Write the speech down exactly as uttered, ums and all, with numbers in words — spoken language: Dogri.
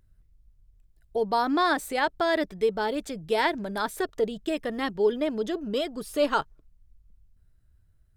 ओबामा आसेआ भारत दे बारे च गैर मनासब तरीके कन्नै बोलने मूजब में गुस्से हा।